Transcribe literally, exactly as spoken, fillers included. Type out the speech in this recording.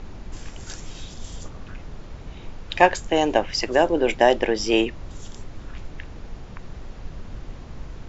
Как стендов, всегда буду ждать друзей.